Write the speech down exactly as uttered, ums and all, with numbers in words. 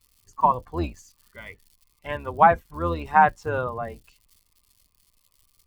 call the police. Right. And the wife really had to like